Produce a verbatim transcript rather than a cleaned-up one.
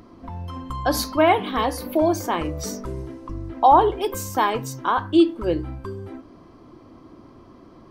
A square has four sides. All its sides are equal.